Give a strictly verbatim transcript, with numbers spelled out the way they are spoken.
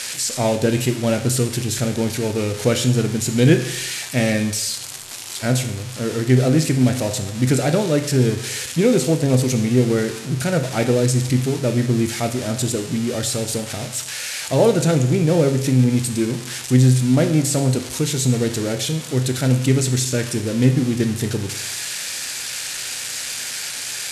I'll dedicate one episode to just kind of going through all the questions that have been submitted and answering them, or, or give, at least giving my thoughts on them. Because I don't like to, you know, this whole thing on social media where we kind of idolize these people that we believe have the answers that we ourselves don't have. A lot of the times we know everything we need to do. We just might need someone to push us in the right direction, or to kind of give us a perspective that maybe we didn't think of.